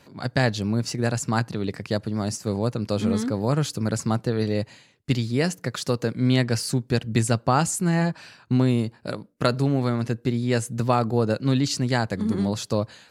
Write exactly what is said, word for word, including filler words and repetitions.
Опять же, мы всегда рассматривали, как я понимаю, из твоего там тоже mm-hmm. разговора, что мы рассматривали переезд как что-то мега-супер безопасное. Мы продумываем этот переезд два года. Ну, лично я так mm-hmm. думал, что